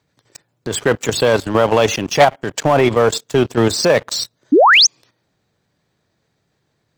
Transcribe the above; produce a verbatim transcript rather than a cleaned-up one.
The scripture says in Revelation chapter twenty, verse two through six,